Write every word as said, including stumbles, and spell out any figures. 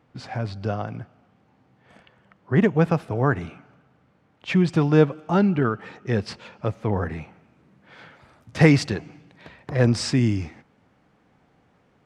has done. Read it with authority. Choose to live under its authority. Taste it and see